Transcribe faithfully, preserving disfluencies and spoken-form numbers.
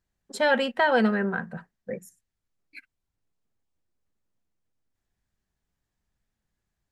Ya ahorita, bueno, me mata, pues.